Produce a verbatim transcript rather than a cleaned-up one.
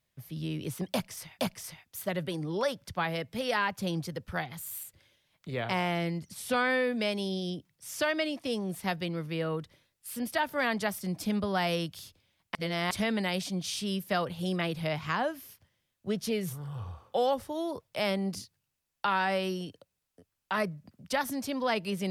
For you is some excerpt, excerpts that have been leaked by her P R team to the press. Yeah. And so many, so many things have been revealed. Some stuff around Justin Timberlake and a termination she felt he made her have, which is awful. And I, I, Justin Timberlake is in